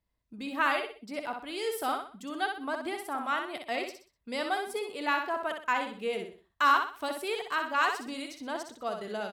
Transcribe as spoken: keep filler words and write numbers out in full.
बिहाड़ि, जे अप्रैलसँ जूनक मध्य सामान्य अछि, मेमनसिंह इलाका पर आबि गेल आ फसिल आ गाछ बिरिछ नष्ट कऽ देलक।